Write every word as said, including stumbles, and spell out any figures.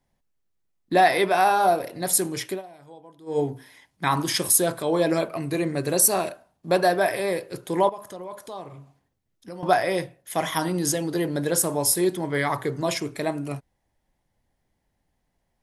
لا، ايه بقى نفس المشكله، هو برضو ما عندوش شخصيه قويه اللي هو يبقى مدير المدرسه. بدأ بقى ايه الطلاب اكتر واكتر اللي هم بقى ايه فرحانين ازاي مدير المدرسه بسيط وما بيعاقبناش والكلام ده.